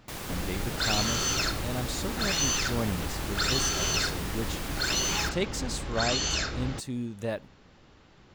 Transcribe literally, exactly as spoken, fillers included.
I'm David Thomas, and I'm so glad you're joining us for this episode, which takes us right into that